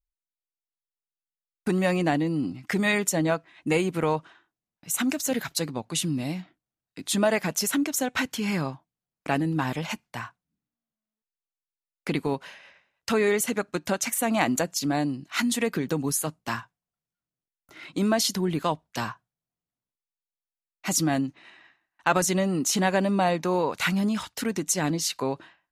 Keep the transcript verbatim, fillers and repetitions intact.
분명히 나는 금요일 저녁 내 입으로 삼겹살이 갑자기 먹고 싶네. 주말에 같이 삼겹살 파티해요. 라는 말을 했다. 그리고 토요일 새벽부터 책상에 앉았지만 한 줄의 글도 못 썼다. 입맛이 돌 리가 없다. 하지만 아버지는 지나가는 말도 당연히 허투루 듣지 않으시고